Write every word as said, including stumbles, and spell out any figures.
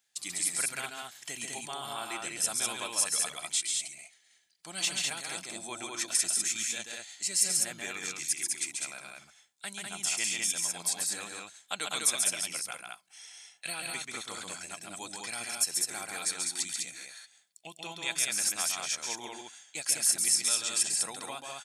z Brna, který pomáhá lidem zamilovat se do angličtiny. Po našem krátkém úvodu už asi tušíte, že jsem nebyl vždycky učitelem. Ani nadšený jsem moc nebyl a dokonce ani z Brna. Rád bych pro tohle na úvod krátce vyprávěl svůj příběh. O tom, jak jsem nesnášel školu, jak jsem si myslel, že jsem trouba